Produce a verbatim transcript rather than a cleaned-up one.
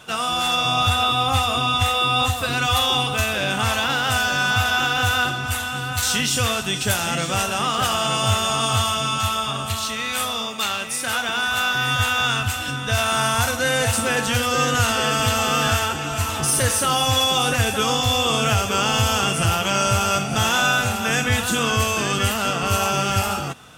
فراق حرم چی شد کربلا چی اومد سرم دردت به جونم سه سال دورم از حرم من نمیتونم